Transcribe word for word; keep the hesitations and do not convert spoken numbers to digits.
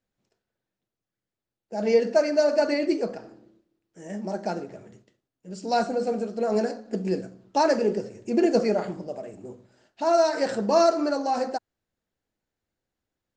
കാരണം എഴുത്തറിയുന്ന ആൾക്ക് അത് എഴുതി വെക്കാം, മറക്കാതിരിക്കാൻ വേണ്ടിയിട്ട്. നബി സല്ലല്ലാഹു അലൈഹി വസല്ലമയെ സംബന്ധിച്ചിടത്തോളം അങ്ങനെ പറ്റില്ലല്ലോ. ഖാല ഇബ്നു കസീർ, ഇബ്നു കസീർ റഹിമഹുല്ലാഹ് പറയുന്നു, ഹാദാ ഇഖ്ബാർ മിൻ അല്ലാഹി